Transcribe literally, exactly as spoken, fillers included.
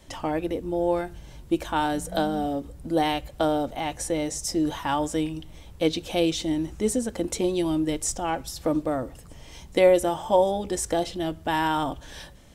targeted more because of lack of access to housing, education. This is a continuum that starts from birth. There is a whole discussion about